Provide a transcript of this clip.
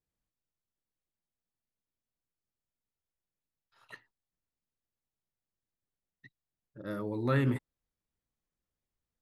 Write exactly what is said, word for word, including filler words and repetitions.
آه والله